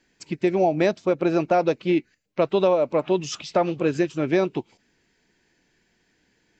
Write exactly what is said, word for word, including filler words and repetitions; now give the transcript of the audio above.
que teve um aumento, foi apresentado aqui para toda, para todos que estavam presentes no evento,